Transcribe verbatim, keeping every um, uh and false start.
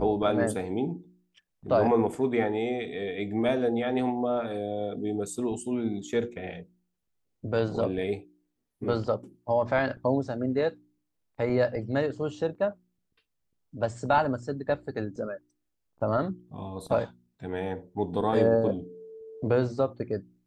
حقوق بقى تمام. المساهمين، اللي هم طيب. المفروض يعني ايه آه، اجمالا يعني هم آه، بيمثلوا اصول الشركه يعني، ولا بالظبط. ايه؟ مم. بالظبط، هو فعلا حقوق المساهمين ديت هي اجمالي اصول الشركه، بس بعد ما تسد كافه الالتزامات. تمام. اه طيب. صح تمام، والضرايب آه وكله. بالظبط كده.